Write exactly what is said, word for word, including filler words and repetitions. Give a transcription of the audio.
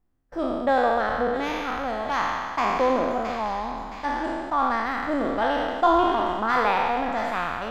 คือเดินมาดูแม่ค่ะเลยแบบแต่งตัวเหมือนคนท้องแต่คือตอนนั้นคือหนูก็ต้องรีบออกจากบ้านแล้วมันจะสาย